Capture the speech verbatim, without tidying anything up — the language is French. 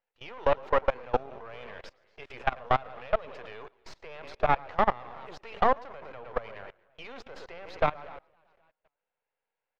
You look for the no-brainers. If you have a lot of mailing to do, Stamps dot com is the ultimate no-brainer. Use the Stamps dot com